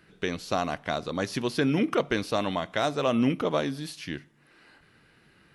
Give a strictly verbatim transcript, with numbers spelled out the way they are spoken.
pensar na casa. Mas se você nunca pensar numa casa, ela nunca vai existir.